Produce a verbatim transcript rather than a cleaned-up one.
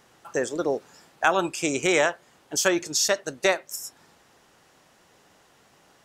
There's a little Allen key here, and so you can set the depth